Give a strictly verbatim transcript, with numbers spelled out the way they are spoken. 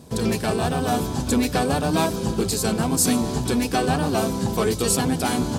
To make a lot of love, to make a lot of love, which is a normal thing. To make a lot of love, for it to summertime.